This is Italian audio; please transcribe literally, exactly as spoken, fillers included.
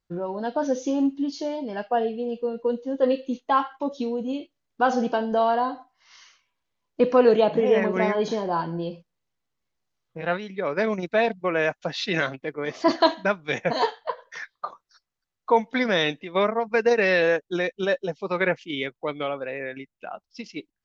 Una cosa semplice nella quale vieni co- contenuta, metti il tappo, chiudi, vaso di Pandora e poi lo È riapriremo tra una un- decina d'anni. meraviglioso, è un'iperbole affascinante questa, davvero. Co- Complimenti, vorrò vedere le, le- le fotografie quando l'avrei realizzato. Sì, sì,